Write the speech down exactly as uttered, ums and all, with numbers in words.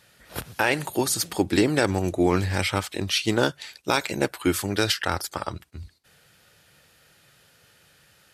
Ein großes Problem der Mongolenherrschaft in China lag in der Prüfung der Staatsbeamten.